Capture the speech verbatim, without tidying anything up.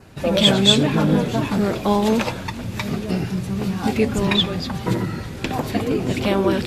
We're all typical. That can well